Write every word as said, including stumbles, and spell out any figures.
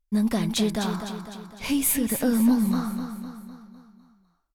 能感知到黑色的噩梦吗？